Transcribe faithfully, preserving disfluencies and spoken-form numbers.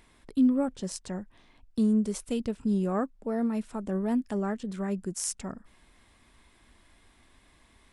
in Rochester, in the state of New York, where my father ran a large dry goods store.